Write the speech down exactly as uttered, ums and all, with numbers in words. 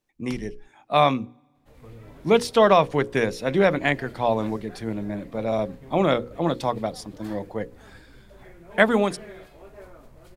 needed. Um, let's start off with this. I do have an anchor call and we'll get to in a minute, but uh, I want to I want to talk about something real quick. Everyone's